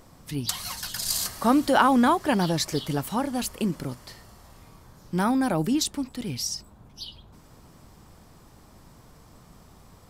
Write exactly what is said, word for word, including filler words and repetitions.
Frí. Komdu á nágrannavörslu til að forðast innbrot. Nánar á vís punktur is.